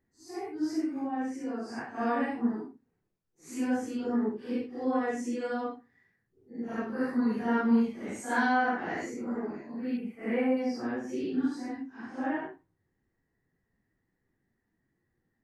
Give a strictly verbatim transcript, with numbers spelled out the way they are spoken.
sé, no sé qué pudo haber sido, o sea, hasta ahora es como, sigo así como, ¿qué pudo haber sido? Tampoco es como que estaba muy estresada para decir como que un estrés o algo así, no sé, hasta ahora